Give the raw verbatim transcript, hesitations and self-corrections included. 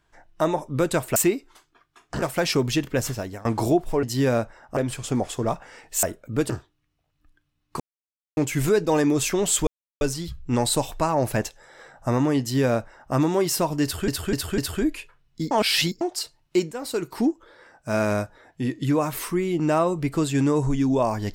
Un mor- Butterfly, c'est... Butterfly, je suis obligé de placer ça. Il y a un gros problème, dit, euh, même sur ce morceau-là. C'est Butterfly. Quand tu veux être dans l'émotion, choisis, n'en sors pas, en fait. À un moment, il dit... Euh, à un moment, il sort des trucs, des trucs, des trucs, des trucs. Il en chante, et d'un seul coup... Euh, you are free now because you know who you are. Il y a